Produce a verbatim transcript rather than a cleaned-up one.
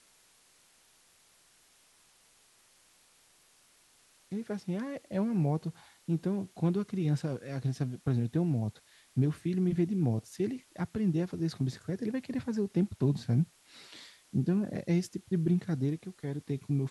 Ele fala assim, ah, é uma moto. Então, quando a criança, a criança, por exemplo, eu tenho moto, meu filho me vê de moto. Se ele aprender a fazer isso com bicicleta, ele vai querer fazer o tempo todo, sabe? Então, é, é esse tipo de brincadeira que eu quero ter com meu